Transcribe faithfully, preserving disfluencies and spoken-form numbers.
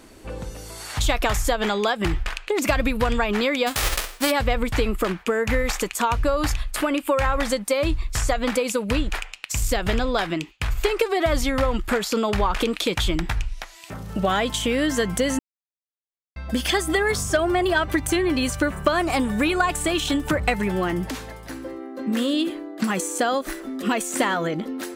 Check out seven eleven. There's gotta be one right near ya. They have everything from burgers to tacos, twenty-four hours a day, seven days a week. seven eleven. Think of it as your own personal walk-in kitchen. Why choose a Disney? Because there are so many opportunities for fun and relaxation for everyone. Me, myself, my salad.